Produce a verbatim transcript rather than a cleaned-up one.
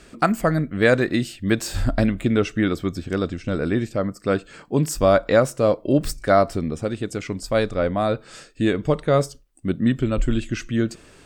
Anfangen werde ich mit einem Kinderspiel, das wird sich relativ schnell erledigt haben jetzt gleich, und zwar Erster Obstgarten. Das hatte ich jetzt ja schon zwei, drei Mal hier im Podcast, mit Miepel natürlich gespielt.